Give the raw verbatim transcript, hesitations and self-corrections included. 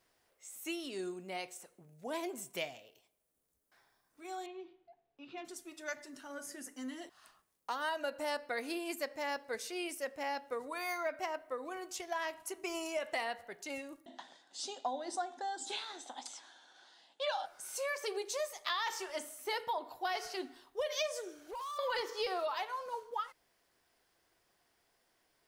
See you next Wednesday. Really? You can't just be direct and tell us who's in it? I'm a pepper, he's a pepper, she's a pepper, we're a pepper. Wouldn't you like to be a pepper too? She always like this? Yes. I, you know, seriously, we just asked you a simple question. What is wrong with you? I don't know why.